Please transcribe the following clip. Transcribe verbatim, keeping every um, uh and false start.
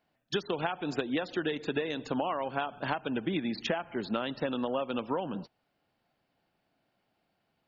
Just so happens that yesterday, today, and tomorrow ha- happen to be these chapters, nine, ten, and eleven of Romans.